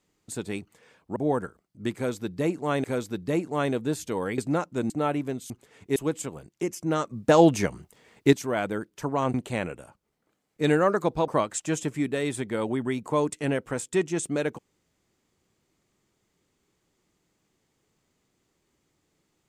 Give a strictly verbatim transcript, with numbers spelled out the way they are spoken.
border because the dateline because the dateline of this story is not the not even it's Switzerland. It's not Belgium. It's rather Toronto, Canada. In an article published Crux just a few days ago, we read, quote, in a prestigious medical